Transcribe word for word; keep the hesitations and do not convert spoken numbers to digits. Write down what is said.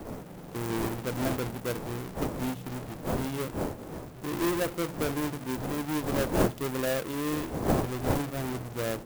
ਤੇ ਗੱਲਾਂ ਦਰਜ ਕਰਕੇ ਤਫਤੀਸ਼ ਸ਼ੁਰੂ ਕੀਤੀ ਗਈ ਹੈ। ਤੇ ਇਹ ਵਾਪਸ ਪਹਿਲੇ ਦੇਖੋ ਜੀ ਜਿਹੜਾ ਕਾਂਸਟੇਬਲ ਹੈ ਇਹ ਰਜਨੀ ਢੰਗ ਦੀ ਜਾਤ